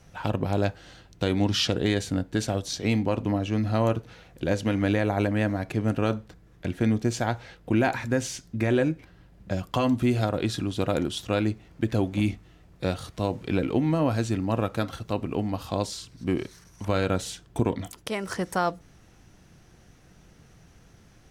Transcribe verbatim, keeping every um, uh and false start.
الحرب على تيمور الشرقية سنة تسعة وتسعين برضو مع جون هاورد، الأزمة المالية العالمية مع كيفن راد ألفين وتسعة، كلها أحداث جلل قام فيها رئيس الوزراء الأسترالي بتوجيه خطاب إلى الأمة، وهذه المرة كان خطاب الأمة خاص بفيروس كورونا. كان خطاب